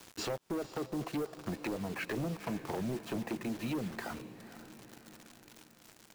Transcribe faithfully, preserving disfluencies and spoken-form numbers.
Software präsentiert, mit der man Stimmen von Promis synthetisieren kann.